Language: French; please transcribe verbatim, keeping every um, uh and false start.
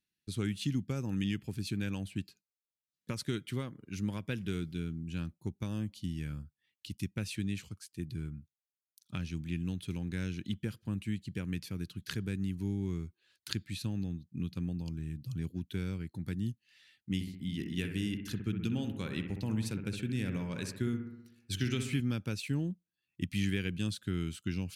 que ce soit utile ou pas dans le milieu professionnel ensuite. Parce que, tu vois, je me rappelle de, de j'ai un copain qui, euh, qui était passionné, je crois que c'était de, ah, j'ai oublié le nom de ce langage, hyper pointu, qui permet de faire des trucs très bas niveau, euh, très puissants, dans, notamment dans les, dans les routeurs et compagnie. Mais il, il y avait très peu de demandes, quoi. Et pourtant, lui, ça le passionnait. Alors, est-ce que, est-ce que je dois suivre ma passion ? Et puis, je verrai bien ce que, ce que j'en